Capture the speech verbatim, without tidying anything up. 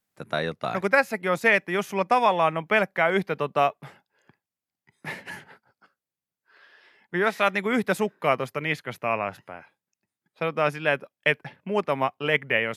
tai jotain. No kun tässäkin on se, että jos sulla tavallaan on pelkkää yhtä tota... jos saat niinku yhtä sukkaa tuosta niskasta alaspäin. Sanotaan silleen, että, että muutama leg day on